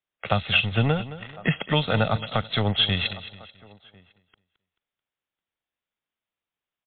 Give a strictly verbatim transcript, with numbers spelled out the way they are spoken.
klassischen Sinne ist bloß eine Abstraktionsschicht.